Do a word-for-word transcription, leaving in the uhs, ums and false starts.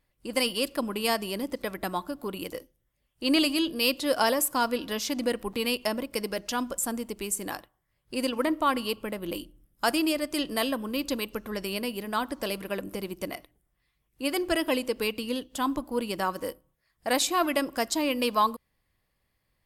இதனை ஏற்க முடியாது என திட்டவட்டமாக கூறியது. இந்நிலையில் நேற்று அலாஸ்காவில் ரஷ்ய அதிபர் புட்டினை அமெரிக்க அதிபர் டிரம்ப் சந்தித்து பேசினார். இதில் உடன்பாடு ஏற்படவில்லை. அதே நேரத்தில் நல்ல முன்னேற்றம் ஏற்பட்டுள்ளது என இரு நாட்டு தலைவர்களும் தெரிவித்தனர். இதன் பிறகு அளித்த பேட்டியில் டிரம்ப் கூறியதாவது: ரஷ்யாவிடம் கச்சா எண்ணெய் வாங்கும்